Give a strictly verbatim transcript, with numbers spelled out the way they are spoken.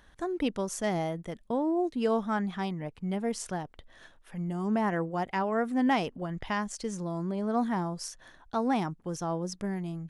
Some people said that old Johann Heinrich never slept, for no matter what hour of the night one passed his lonely little house, a lamp was always burning.